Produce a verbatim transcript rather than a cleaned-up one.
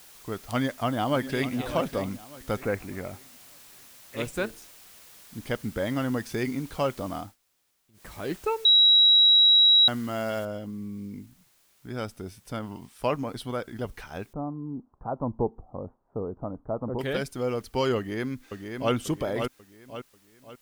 Gut, habe ich, hab ich auch mal gesehen, in Kaltern tatsächlich auch. Was denn? In Captain Bang habe ich mal gesehen, in Kaltern auch. In Kaltern? Ähm, ähm, wie heißt das? Jetzt fällt mir, ist mir da, ich glaube Kaltern, Kaltern Pop heißt so, jetzt habe ich das Kaltern Pop okay. Festival, hat es ein paar Jahre gegeben, gegeben allem super, gegeben,